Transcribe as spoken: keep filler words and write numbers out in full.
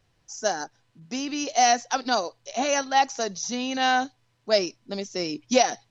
B B S, oh, no, hey, Alexa, Gina, wait, let me see. Yeah,